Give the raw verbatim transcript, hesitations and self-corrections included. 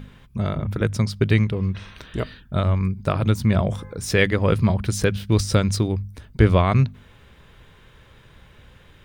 äh, verletzungsbedingt. Und ja. ähm, da hat es mir auch sehr geholfen, auch das Selbstbewusstsein zu bewahren.